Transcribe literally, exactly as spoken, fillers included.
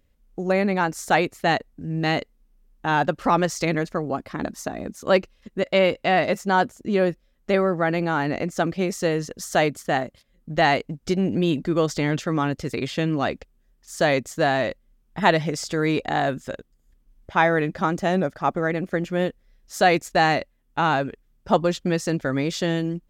landing on sites that met uh, the promised standards for what kind of science. Like, it, uh, it's not, you know, they were running on, in some cases, sites that that didn't meet Google standards for monetization, like sites that had a history of pirated content, of copyright infringement, sites that uh, published misinformation,